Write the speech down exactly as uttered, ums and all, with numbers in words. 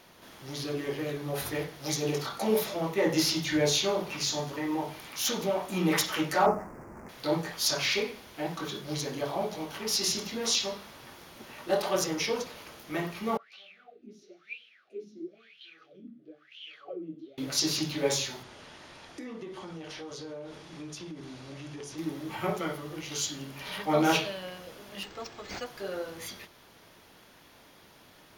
vous allez réellement faire, vous allez être confronté à des situations qui sont vraiment souvent inextricables. Donc, sachez hein, que vous allez rencontrer ces situations. La troisième chose, maintenant, à ces situations. Une des premières choses, je suis... Je pense, euh, je pense professeur, que c'est